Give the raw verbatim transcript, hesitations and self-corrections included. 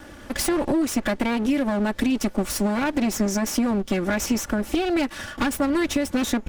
Актер Усик отреагировал на критику в свой адрес из-за съемки в российском фильме. Основную часть нашей